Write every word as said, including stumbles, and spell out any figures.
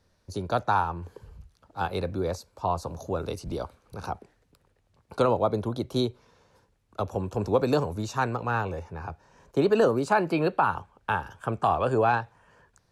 จริงก็ตามอ่า เอ ดับเบิลยู เอส พอสมควรเลยทีเดียวนะครับก็ต้องบอกว่าเป็นธุรกิจที่เอ่อผมผมถือว่าเป็นเรื่องของวิชั่นมากๆเลยนะครับทีนี้เป็นเรื่องของวิชั่นจริงหรือเปล่าอ่าคำตอบก็คือว่า